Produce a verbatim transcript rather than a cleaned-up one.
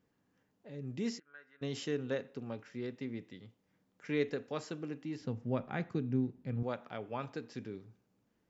And this imagination led to my creativity, created possibilities of what I could do and what I wanted to do.